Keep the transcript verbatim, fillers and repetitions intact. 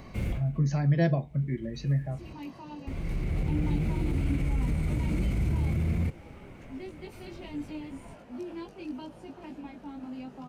คุณทรายไม่ได้บอกคนอื่นเลยใช่ไหมครับThis decision is do nothing but separate my family apart.